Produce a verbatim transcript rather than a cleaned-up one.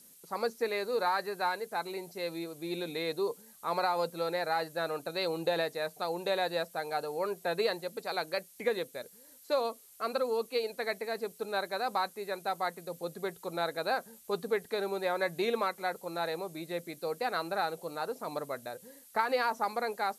సమస్య లేదు, రాజధాని తరలించే వీలు లేదు, అమరావతిలోనే రాజధాని ఉంటుంది, ఉండేలా చేస్తాం, ఉండేలా చేస్తాం కాదు ఉంటుంది అని చెప్పి చాలా గట్టిగా చెప్పారు. సో అందరూ ఓకే, ఇంత గట్టిగా చెప్తున్నారు కదా, భారతీయ జనతా పార్టీతో పొత్తు పెట్టుకున్నారు కదా, పొత్తు పెట్టుకునే ముందు ఏమైనా డీల్ మాట్లాడుకున్నారేమో బీజేపీ తోటి అని అందరూ అనుకున్నారు, సంబరపడ్డారు. కానీ ఆ సంబరం కాస్త